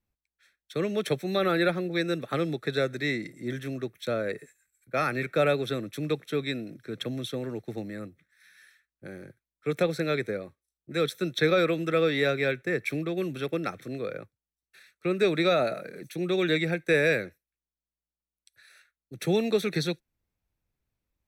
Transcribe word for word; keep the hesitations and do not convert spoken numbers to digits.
저는 뭐 저뿐만 아니라 한국에 있는 많은 목회자들이 일중독자가 아닐까라고 저는 중독적인 그 전문성으로 놓고 보면 예, 그렇다고 생각이 돼요. 근데 어쨌든 제가 여러분들하고 이야기할 때 중독은 무조건 나쁜 거예요. 그런데 우리가 중독을 얘기할 때 좋은 것을 계속